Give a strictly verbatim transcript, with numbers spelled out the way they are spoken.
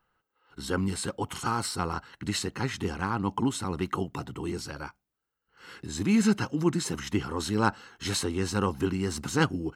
Země se otřásala, když se každé ráno klusal vykoupat do jezera. Zvířata u vody se vždy hrozila, že se jezero vylije z břehů